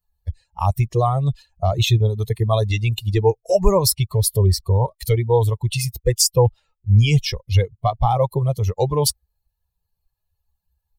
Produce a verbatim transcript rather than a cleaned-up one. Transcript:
Atitlan a išli sme do takej malej dedinky, kde bol obrovský kostolisko, ktorý bol z roku tisícpäťsto niečo, že pár rokov na to, že obrovský